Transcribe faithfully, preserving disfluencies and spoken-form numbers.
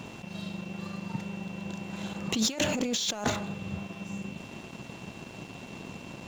Пьер Ришар.